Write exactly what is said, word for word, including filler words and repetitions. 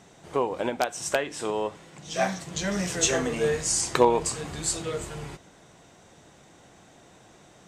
Cool. And then back to States or? Back to Germany for a Germany. couple days. Cool. To Dusseldorf and